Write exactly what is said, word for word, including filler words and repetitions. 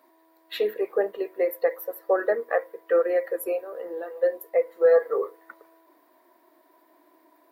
She frequently plays Texas Hold'em at Victoria Casino in London's Edgware Road.